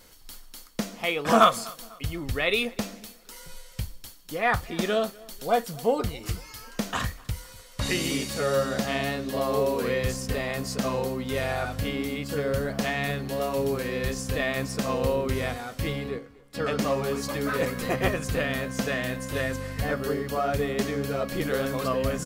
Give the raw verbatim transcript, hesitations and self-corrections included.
Hey, Lux, are you ready? Yeah, Peter. Let's boogie. Peter and Lois dance, oh yeah. Peter and Lois dance, oh yeah. Peter and Lois do their dance, dance, dance, dance. Everybody do the Peter and Lois